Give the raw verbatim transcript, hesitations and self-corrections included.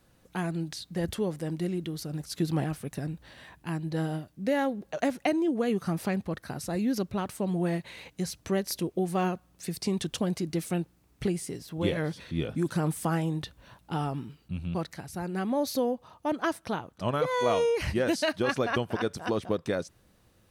and there are two of them, Daily Dose and Excuse My African. And uh, they are anywhere you can find podcasts. I use a platform where it spreads to over fifteen to twenty different places where yes, yes. you can find um, mm-hmm. podcasts. And I'm also on AFCloud. On AFCloud, yes. Just like Don't Forget to Flush podcast.